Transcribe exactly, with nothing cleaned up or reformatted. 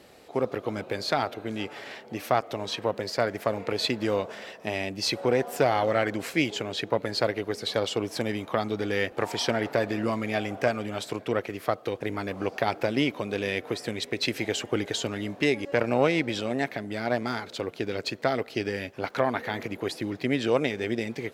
Per come è pensato, quindi di fatto non si può pensare di fare un presidio eh, di sicurezza a orari d'ufficio, non si può pensare che questa sia la soluzione vincolando delle professionalità e degli uomini all'interno di una struttura che di fatto rimane bloccata lì con delle questioni specifiche su quelli che sono gli impieghi. Per noi bisogna cambiare marcia, lo chiede la città, lo chiede la cronaca anche di questi ultimi giorni ed è evidente che